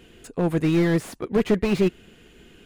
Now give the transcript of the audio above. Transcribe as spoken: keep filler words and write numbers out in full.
over the years. Richard Beattie,